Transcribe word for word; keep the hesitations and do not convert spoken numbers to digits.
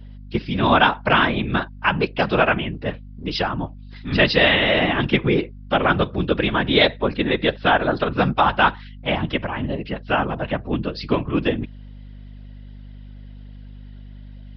che finora Prime ha beccato raramente, diciamo. Mm. Cioè c'è anche qui, parlando appunto prima di Apple che deve piazzare l'altra zampata, e anche Prime deve piazzarla, perché appunto si conclude